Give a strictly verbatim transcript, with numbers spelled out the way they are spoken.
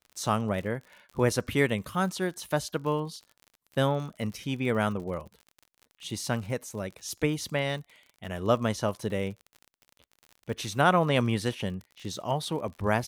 songwriter who has appeared in concerts, festivals, film, and T V around the world. She's sung hits like Spaceman and I Love Myself Today. But she's not only a musician, she's also a brass